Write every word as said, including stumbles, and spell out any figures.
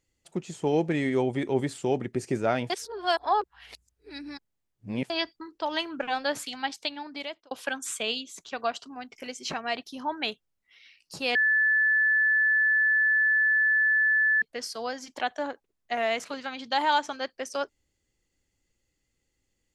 Discutir sobre, ouvir, ouvir sobre, pesquisar, enfim. Isso, oh, uhum. Eu não tô lembrando assim, mas tem um diretor francês que eu gosto muito, que ele se chama Eric Romer, que é pessoas e trata é, exclusivamente da relação da pessoa